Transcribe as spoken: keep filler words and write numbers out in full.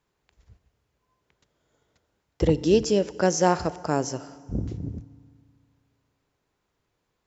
трагедия в казаховказах